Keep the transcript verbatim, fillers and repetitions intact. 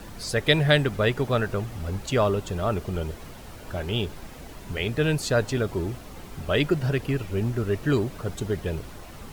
Second hand bike కొనటం మంచి ఆలోచన అనుకున్నాను, కానీ మెయింటెనెన్స్ ఛార్జీలకు బైక్ ధరకి రెండు రెట్లు ఖర్చు పెట్టాను.